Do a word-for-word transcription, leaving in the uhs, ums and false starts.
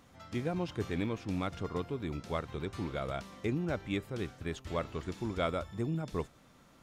Digamos que tenemos un macho roto de un cuarto de pulgada en una pieza de tres cuartos de pulgada de una profundidad